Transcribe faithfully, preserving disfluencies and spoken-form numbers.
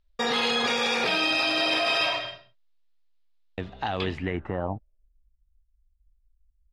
Five hours later.